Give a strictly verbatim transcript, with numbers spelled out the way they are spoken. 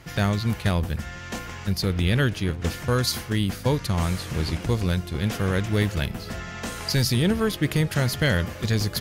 thousand Kelvin. And so the energy of the first free photons was equivalent to infrared wavelengths. Since the universe became transparent, it has